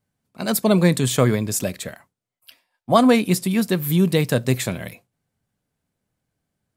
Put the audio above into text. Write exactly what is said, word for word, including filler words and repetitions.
And that's what I'm going to show you in this lecture. One way is to use the View Data Dictionary.